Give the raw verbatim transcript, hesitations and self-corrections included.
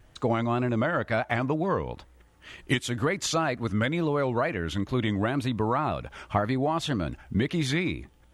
what's going on in America and the world. It's a great site with many loyal writers, including Ramsey Barraud, Harvey Wasserman, Mickey Z.